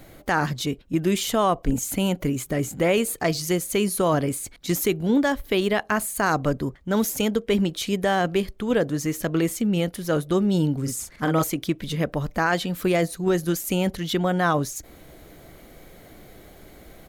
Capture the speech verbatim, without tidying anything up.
tarde e dos shopping centers das dez às dezesseis horas, de segunda-feira a sábado, não sendo permitida a abertura dos estabelecimentos aos domingos. A nossa equipe de reportagem foi às ruas do centro de Manaus.